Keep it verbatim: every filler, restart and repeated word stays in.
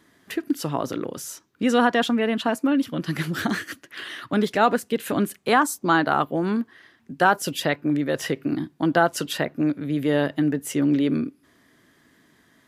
Typen zu Hause los? Wieso hat er schon wieder den scheiß Müll nicht runtergebracht? Und ich glaube, es geht für uns erstmal darum, da zu checken, wie wir ticken und da zu checken, wie wir in Beziehungen leben.